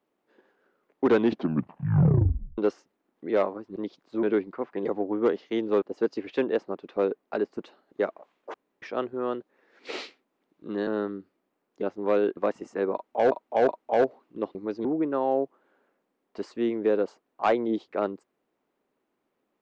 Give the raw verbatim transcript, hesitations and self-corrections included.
Oder nicht. Das, ja, weiß nicht, so mir durch den Kopf gehen, ja, worüber ich reden soll. Das wird sich bestimmt erstmal total, alles total, ja, komisch anhören. Ähm, ja, weil weiß ich selber auch, auch, auch noch nicht mal so genau. Deswegen wäre das eigentlich ganz